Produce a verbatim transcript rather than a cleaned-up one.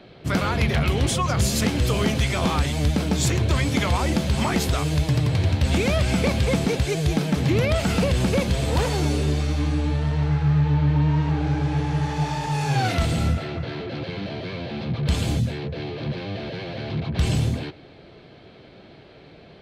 Ferrari de Alonso da centoventi cavalli. centoventi cavalli? Mai sta.